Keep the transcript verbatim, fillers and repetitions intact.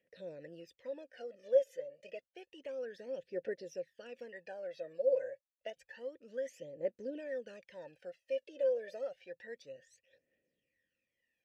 com and use promo code LISTEN to get fifty dollars off your purchase of five hundred dollars or more. That's code LISTEN at Blue Nile dot com for fifty dollars off your purchase.